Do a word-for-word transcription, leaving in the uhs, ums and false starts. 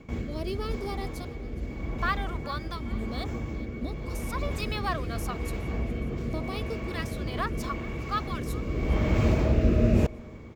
परिवारद्वारा व्यापारहरू बन्द हुनुमा म कसरी जिम्मेवार हुन सक्छु? तपाईँको कुरा सुनेर छक्क पर्छु।